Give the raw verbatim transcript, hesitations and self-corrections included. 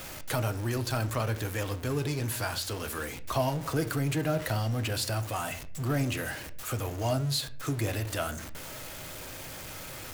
Count on real-time product availability and fast delivery. Call, click Grainger dot com, or just stop by. Grainger, for the ones who get it done.